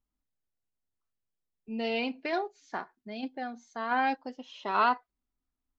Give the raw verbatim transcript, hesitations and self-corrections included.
Nem pensar, nem pensar, coisa chata.